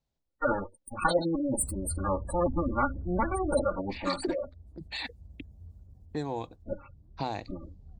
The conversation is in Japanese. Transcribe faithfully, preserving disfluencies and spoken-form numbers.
流行りのニュースって言うんですけど、当分な何年ぐらいだと思ってまして。でも、はい。うん